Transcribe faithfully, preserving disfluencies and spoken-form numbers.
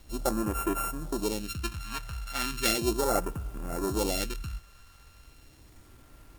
vitamina C cinco gramas por dia, além de água gelada. A água gelada